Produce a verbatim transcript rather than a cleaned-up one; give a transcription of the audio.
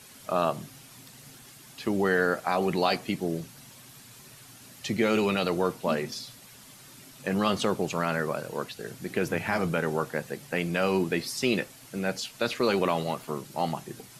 um, to where I would like people to go to another workplace and run circles around everybody that works there because they have a better work ethic. They know, they've seen it. And that's, that's really what I want for all my people.